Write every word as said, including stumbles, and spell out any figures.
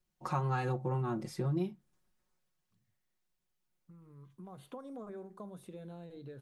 考えどころなんですよね。うん、まあ人にもよるかもしれないで